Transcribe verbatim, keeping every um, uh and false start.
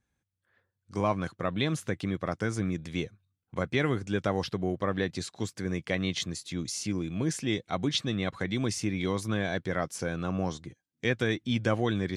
Главных проблем с такими протезами две. Во-первых, для того, чтобы управлять искусственной конечностью силой мысли, обычно необходима серьезная операция на мозге. Это и довольно